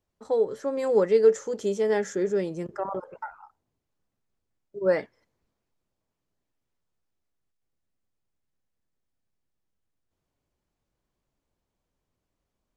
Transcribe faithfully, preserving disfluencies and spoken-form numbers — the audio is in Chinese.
后说明我这个出题现在水准已经高了。对，